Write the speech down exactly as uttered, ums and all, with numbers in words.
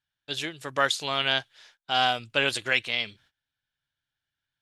I was rooting for Barcelona, um, but it was a great game.